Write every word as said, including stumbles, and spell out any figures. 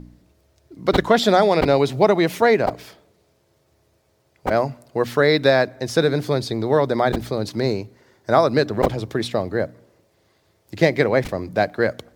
But the question I want to know is, what are we afraid of? Well, we're afraid that instead of influencing the world, they might influence me. And I'll admit the world has a pretty strong grip. You can't get away from that grip.